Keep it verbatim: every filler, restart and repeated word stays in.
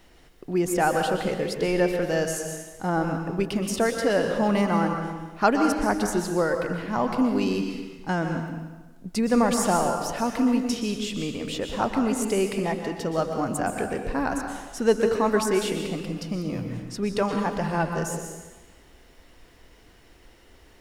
we establish, okay, there's data for this, um, we can start to hone in on how do these practices work and how can we um, do them ourselves? How can we teach mediumship? How can we stay connected to loved ones after they've passed so that the conversation can continue, so we don't have to have this